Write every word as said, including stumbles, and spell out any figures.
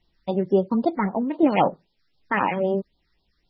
Tại dù chị không thích đàn ông mắt nào. Tại